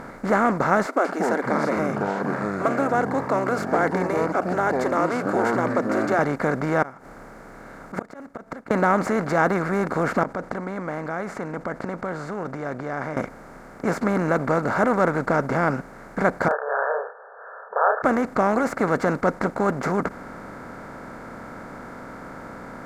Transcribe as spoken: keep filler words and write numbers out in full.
यहाँ भाजपा की सरकार है। मंगलवार को कांग्रेस पार्टी ने अपना चुनावी घोषणा पत्र जारी कर दिया। वचन पत्र के नाम से जारी हुए घोषणा पत्र में महंगाई से निपटने पर जोर दिया गया है। इसमें लगभग हर वर्ग का ध्यान रखा गया है। भाजपा ने कांग्रेस के वचन पत्र को झूठ